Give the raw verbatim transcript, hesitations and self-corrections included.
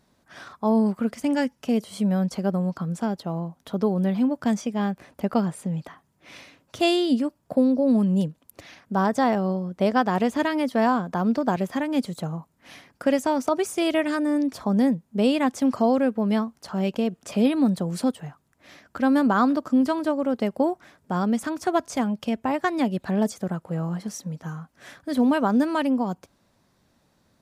어우, 그렇게 생각해 주시면 제가 너무 감사하죠. 저도 오늘 행복한 시간 될 것 같습니다. 케이 육공공오 님, 맞아요. 내가 나를 사랑해줘야 남도 나를 사랑해주죠. 그래서 서비스 일을 하는 저는 매일 아침 거울을 보며 저에게 제일 먼저 웃어줘요. 그러면 마음도 긍정적으로 되고 마음에 상처받지 않게 빨간 약이 발라지더라고요. 하셨습니다. 근데 정말 맞는 말인 것 같아요.